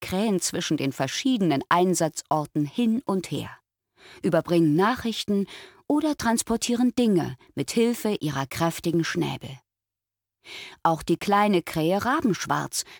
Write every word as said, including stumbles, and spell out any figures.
krähen zwischen den verschiedenen Einsatzorten hin und her, überbringen Nachrichten oder transportieren Dinge mit Hilfe ihrer kräftigen Schnäbel. Auch die kleine Krähe Rabenschwarz